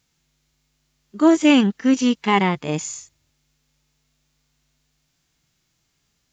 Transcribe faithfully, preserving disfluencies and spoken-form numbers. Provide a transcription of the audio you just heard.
午前くじからです。